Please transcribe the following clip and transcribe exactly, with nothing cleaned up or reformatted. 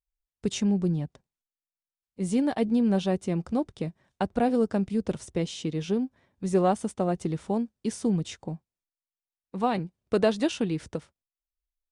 Почему бы нет? Зина одним нажатием кнопки отправила компьютер в спящий режим, взяла со стола телефон и сумочку. «Вань, подождешь у лифтов?»